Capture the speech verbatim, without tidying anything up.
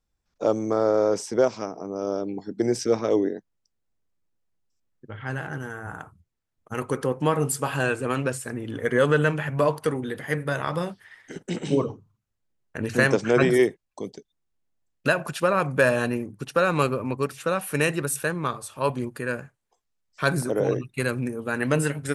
اما السباحه انا محبين السباحه قوي يعني. سباحة؟ لا انا انا كنت بتمرن سباحة زمان، بس يعني الرياضة اللي انا بحبها اكتر واللي بحب العبها كورة. يعني انت فاهم في نادي حجز. ايه كنت؟ لا ما كنتش بلعب، يعني ما كنتش بلعب، ما ما كنتش بلعب في نادي، بس فاهم مع اصحابي وكده. حجز كورة كده بن- يعني بنزل حجوزات